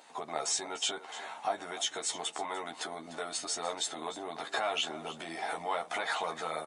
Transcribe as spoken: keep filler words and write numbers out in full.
kod nas. Inače, ajde već kad smo spomenuli tu devetsto sedamnaestu godinu, da kažem da bi moja prehlada